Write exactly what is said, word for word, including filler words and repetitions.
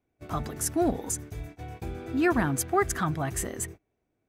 public schools, year-round sports complexes,